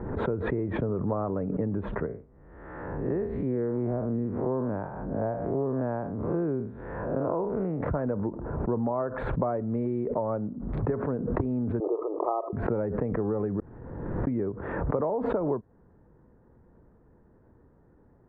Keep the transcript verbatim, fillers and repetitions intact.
Association of the Remodeling Industry. This year we have a new format. That format includes an opening kind of remarks by me on different themes and different topics that I think are really for you. But also we're